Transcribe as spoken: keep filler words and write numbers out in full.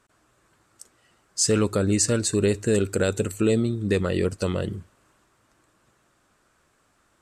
Se localiza al sureste del cráter Fleming, de mayor tamaño.